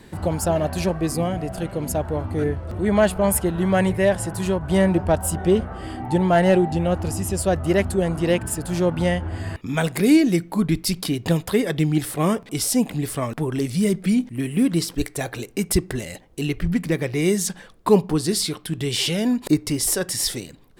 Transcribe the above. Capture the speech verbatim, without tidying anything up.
Comme ça, on a toujours besoin des trucs comme ça pour que... Oui, moi je pense que l'humanitaire, c'est toujours bien de participer d'une manière ou d'une autre, si ce soit direct ou indirect, c'est toujours bien. Malgré les coûts de tickets d'entrée à deux mille francs et cinq mille francs pour les V I P, le lieu des spectacles était plein et le public d'Agadez, composé surtout de jeunes, était satisfait.